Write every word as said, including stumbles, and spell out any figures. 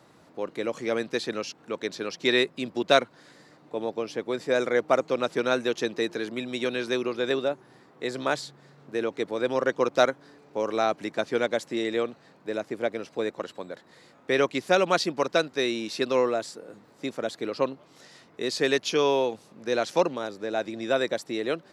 porque lógicamente se nos, lo que se nos quiere imputar como consecuencia del reparto nacional de ochenta y tres mil millones de euros de deuda es más de lo que podemos recortar por la aplicación a Castilla y León de la cifra que nos puede corresponder. Pero quizá lo más importante, y siendo las cifras que lo son, es el hecho de las formas, de la dignidad de Castilla y León.